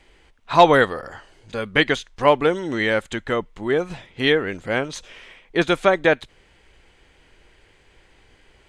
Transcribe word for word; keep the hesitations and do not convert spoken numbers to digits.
However, the biggest problem we have to cope with here in France is the fact that